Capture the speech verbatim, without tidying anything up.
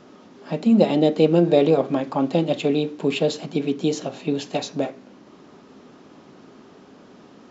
I think the entertainment value of my content actually pushes activists a few steps back